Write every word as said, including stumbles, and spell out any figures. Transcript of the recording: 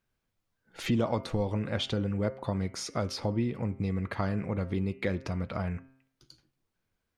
Viele Autoren erstellen Webcomics als Hobby und nehmen kein oder wenig Geld damit ein.